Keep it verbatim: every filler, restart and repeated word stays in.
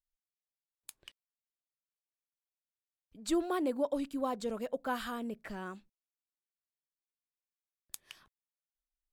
Juma nĩguo ũhiki wa Njoroge ũkahanĩka.